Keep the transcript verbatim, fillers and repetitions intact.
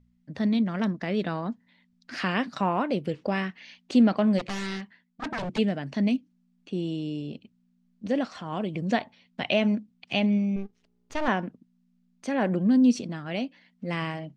Bản thân ấy nó là một cái gì đó khá khó để vượt qua. Khi mà con người ta mất lòng tin vào bản thân ấy, thì rất là khó để đứng dậy. Và em em chắc là chắc là đúng là như chị nói đấy, là